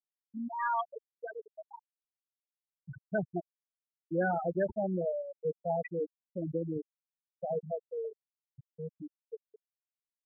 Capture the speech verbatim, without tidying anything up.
Now it's better than that. Yeah, I guess on the, the classic pandemic side hustle,